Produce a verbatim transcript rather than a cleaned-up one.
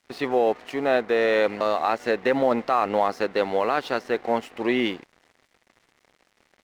inclusiv o opțiune de a se demonta, nu a se demola, și a se construi